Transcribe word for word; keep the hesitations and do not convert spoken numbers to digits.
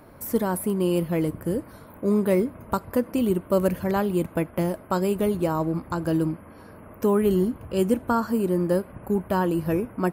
ராசி நேயர்களுக்கு உங்கள் பக்கத்தில் இருப்பவர்களால் ஏற்பட்ட பகைகள் யாவும் அகலும். தொழிலில் எதிர்ப்பாக இருந்த கூட்டாளிகள்